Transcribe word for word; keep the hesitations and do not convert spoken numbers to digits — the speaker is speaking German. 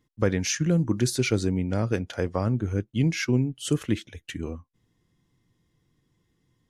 Bei den Schülern buddhistischer Seminare in Taiwan gehört Yin Shun zur Pflichtlektüre.